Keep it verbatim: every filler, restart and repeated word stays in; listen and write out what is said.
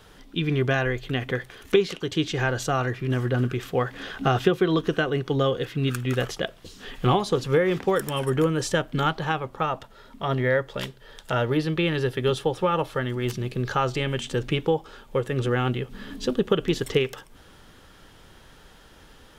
even your battery connector. Basically teach you how to solder if you've never done it before. Uh, feel free to look at that link below if you need to do that step. And also, it's very important while we're doing this step not to have a prop on your airplane. Uh, reason being is if it goes full throttle for any reason, it can cause damage to the people or things around you. Simply put a piece of tape